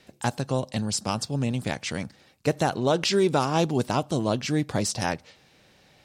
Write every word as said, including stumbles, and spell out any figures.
ethical, and responsible manufacturing. Get that luxury vibe without the luxury price tag.